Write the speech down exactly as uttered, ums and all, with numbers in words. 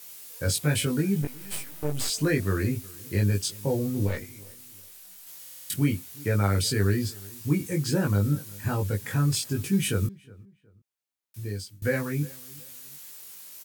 especially the issue of slavery in its own way. This week in our series, we examine how the Constitution, this very